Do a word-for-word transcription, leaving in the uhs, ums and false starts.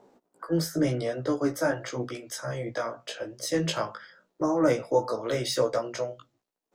公司每年都会赞助并参与到成千场猫类或狗类秀当中。